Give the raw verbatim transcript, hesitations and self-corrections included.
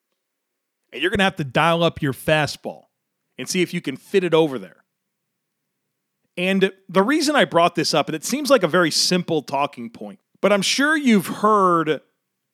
And you're going to have to dial up your fastball and see if you can fit it over there. And the reason I brought this up, and it seems like a very simple talking point, but I'm sure you've heard